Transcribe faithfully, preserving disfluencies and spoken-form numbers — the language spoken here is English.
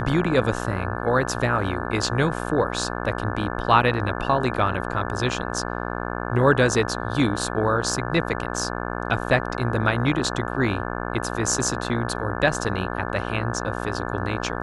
beauty of a thing or its value is no force that can be plotted in a polygon of compositions, nor does its use or significance affect in the minutest degree its vicissitudes or destiny at the hands of physical nature.